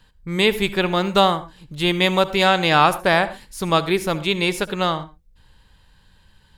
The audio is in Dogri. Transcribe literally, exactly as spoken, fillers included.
में फिकरमंद आं जे में मतेहानै आस्तै समग्गरी समझी नेईं सकनां।